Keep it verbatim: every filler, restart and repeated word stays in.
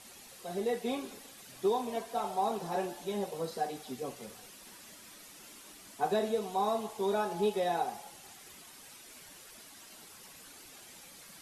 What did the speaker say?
पहले दिन दो मिनट का मौन धारण किए हैं बहुत सारी चीजों पे। अगर ये मौन तोड़ा नहीं गया